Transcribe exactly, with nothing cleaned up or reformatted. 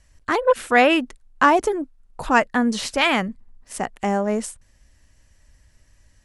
I'm afraid I don't quite understand, said Alice.